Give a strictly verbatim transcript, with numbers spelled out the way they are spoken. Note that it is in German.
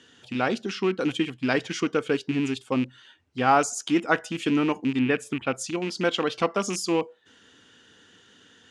Die leichte Schulter natürlich auf die leichte Schulter vielleicht in Hinsicht von, ja, es geht aktiv hier nur noch um den letzten Platzierungsmatch, aber ich glaube, das ist so